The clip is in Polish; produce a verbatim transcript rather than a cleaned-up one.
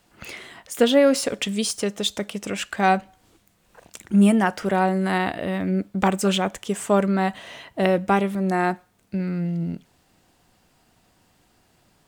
Zdarzają się oczywiście też takie troszkę nienaturalne, bardzo rzadkie formy barwne